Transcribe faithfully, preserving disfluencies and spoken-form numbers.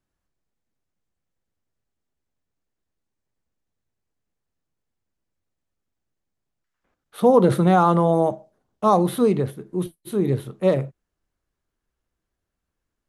そうですね。あの、あ、薄いです。薄いです。ええ。